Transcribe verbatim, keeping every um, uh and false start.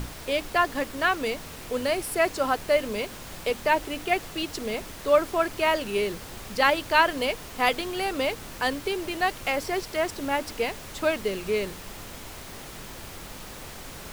एकटा घटनामे उन्नैस सए चौहत्तरि मे एकटा क्रिकेट पिचमे तोड़फोड़ कयल गेल जाहि कारणे हेडिंग्लेमे अन्तिम दिनक एशेज टेस्ट मैचकेँ छोड़ि देल गेल।